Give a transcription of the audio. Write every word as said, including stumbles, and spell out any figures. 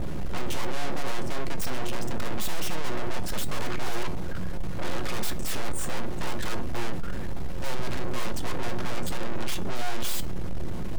enjoyable. I think it's an interesting conversation, and it makes us know how uh, classic thought, for example, only converts what we put in English was